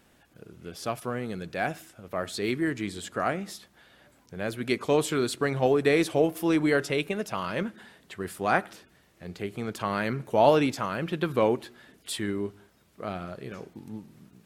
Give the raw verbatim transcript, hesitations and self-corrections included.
the suffering and the death of our Savior, Jesus Christ. And as we get closer to the spring holy days, hopefully we are taking the time to reflect and taking the time, quality time, to devote to, uh, you know,